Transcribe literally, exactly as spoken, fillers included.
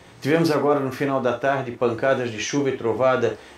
Tivemos agora no final da tarde pancadas de chuva e trovada